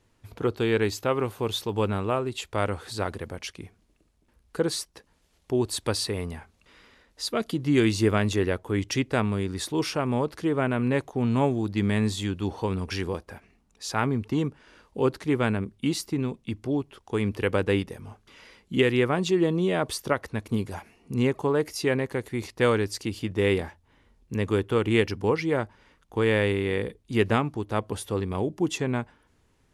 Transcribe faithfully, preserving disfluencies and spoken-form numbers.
Protojerej Stavrofor Slobodan Lalić, paroh Zagrebački. Krst, put spasenja. Svaki dio iz Evanđelja koji čitamo ili slušamo otkriva nam neku novu dimenziju duhovnog života. Samim tim otkriva nam istinu i put kojim treba da idemo. Jer Evanđelje nije apstraktna knjiga, nije kolekcija nekakvih teoretskih ideja, nego je to riječ Božja koja je jedanput apostolima upućena,